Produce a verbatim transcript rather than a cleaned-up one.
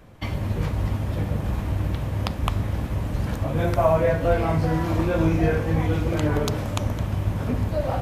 अगर पावर आता है नाम से मुझे वही दे रहे थे